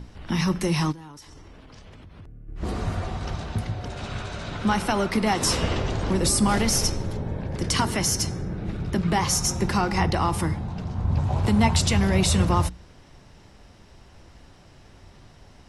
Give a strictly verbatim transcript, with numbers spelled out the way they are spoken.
I hope they held out. My fellow cadets were the smartest, the toughest, the best the C O G had to offer. The next generation of officers.